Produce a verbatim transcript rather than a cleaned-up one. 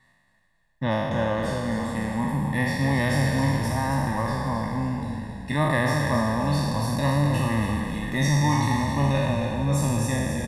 Eh, es muy, es muy interesante, igual como, creo que a veces cuando uno se concentra mucho y, y piensa mucho y no encuentra una solución.